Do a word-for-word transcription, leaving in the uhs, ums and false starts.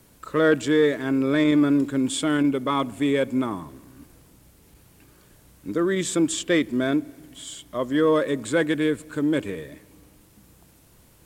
clergy and laymen concerned about Vietnam. The recent statements of your executive committee